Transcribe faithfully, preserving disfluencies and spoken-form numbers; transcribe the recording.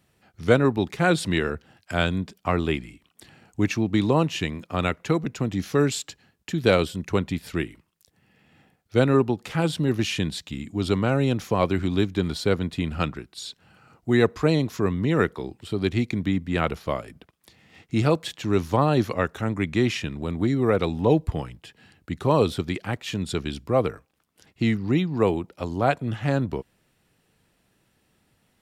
Venerable Casimir and Our Lady, which will be launching on October twenty-first, two thousand twenty-three. Venerable Casimir Wyszynski was a Marian father who lived in the seventeen hundreds. We are praying for a miracle so that he can be beatified. He helped to revive our congregation when we were at a low point because of the actions of his brother. He rewrote a Latin handbook